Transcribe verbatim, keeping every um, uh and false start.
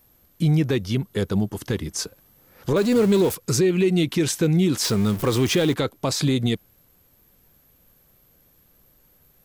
и не дадим этому повториться. Владимир Милов, заявления Кирстен Нильсен прозвучали как последнее